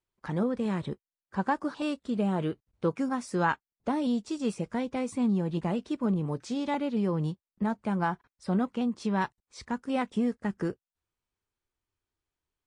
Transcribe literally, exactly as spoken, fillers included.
可能である。化学兵器である毒ガスは第一次世界大戦より大規模に用いられるようになったが、その検知は視覚や嗅覚、